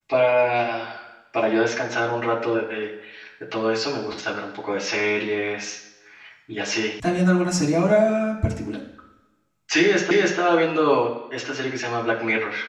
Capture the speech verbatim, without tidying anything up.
Para, para yo descansar un rato de, de- de todo eso, me gusta ver un poco de series y así. ¿Estás viendo alguna serie ahora en particular? Sí, est- sí, estaba viendo esta serie que se llama Black Mirror.